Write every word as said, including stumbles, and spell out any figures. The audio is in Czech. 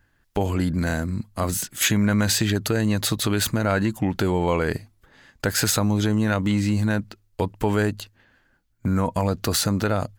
pohlídneme a všimneme si, že to je něco, co bychom rádi kultivovali, tak se samozřejmě nabízí hned odpověď, no ale to jsem teda